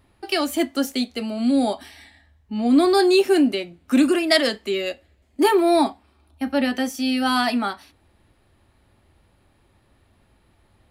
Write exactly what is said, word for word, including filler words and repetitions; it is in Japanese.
をセットしていってももう、もののにふんでぐるぐるになるっていう。でも、やっぱり私は今、